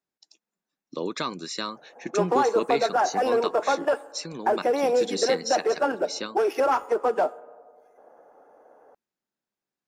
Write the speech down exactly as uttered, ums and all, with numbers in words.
娄帐子乡是中国河北省秦皇岛市青龙满族自治县下辖的一个乡。